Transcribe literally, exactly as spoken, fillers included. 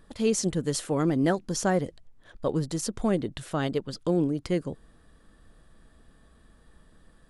I hastened to this form and knelt beside it, but was disappointed to find it was only Tiggle.